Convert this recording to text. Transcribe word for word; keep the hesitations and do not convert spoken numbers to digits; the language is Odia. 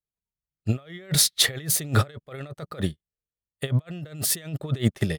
ନଇଏଡ୍ସ ଛେଳି ସିଂହରେ ପରିଣତ କରି ଏବାନଡାନ୍ସିଆଙ୍କୁ ଦେଇଥିଲେ।